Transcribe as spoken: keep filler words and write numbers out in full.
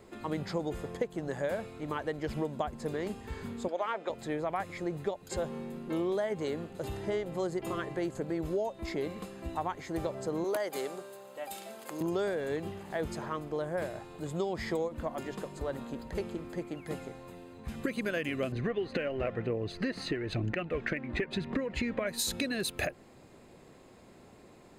I'm in trouble for picking the hare. He might then just run back to me. So what I've got to do is I've actually got to lead him, as painful as it might be for me watching, I've actually got to let him learn how to handle a hare. There's no shortcut, I've just got to let him keep picking, picking, picking. Ricky Mullaney runs Ribblesdale Labradors. This series on gun dog training tips is brought to you by Skinner's Pet